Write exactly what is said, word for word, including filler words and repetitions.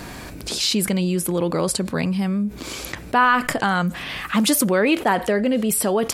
she's going to use the little girls to bring him back. Um, I'm just worried that they're going to be so attached